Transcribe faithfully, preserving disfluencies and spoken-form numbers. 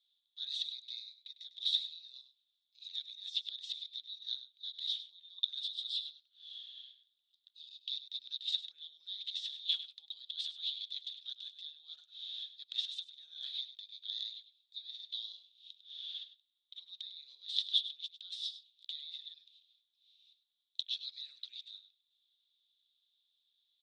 parece que te, que te ha poseído, y la mirás y parece que te mira, la, es muy loca la sensación, y que te hipnotizás por el agua. Una vez que salís un poco de toda esa magia, que te aclimataste al lugar, empezás a mirar a la gente que cae ahí, y ves de todo. Como te digo, ves los turistas que vienen, yo también era un turista,